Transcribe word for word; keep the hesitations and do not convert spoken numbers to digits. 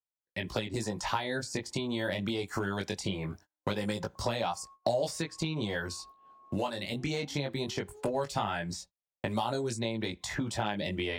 and played his entire sixteen-year N B A career with the team, where they made the playoffs all sixteen years, won an N B A championship four times, and Manu was named a two-time N B A